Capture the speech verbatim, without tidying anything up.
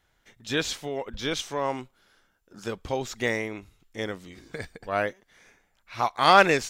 just for just from the post game interview, right? How honest